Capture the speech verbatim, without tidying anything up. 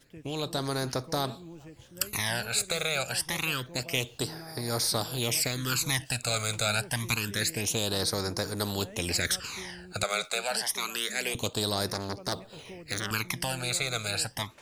Mulla on tämmönen tota, stereo, stereopaketti, jossa, jossa on myös nettitoimintaa näiden perinteisten C D-soitenten ynnä muiden lisäksi. Ja tämä nyt ei varsinaisesti ole niin älykotilaite, mutta esimerkki toimii siinä mielessä, että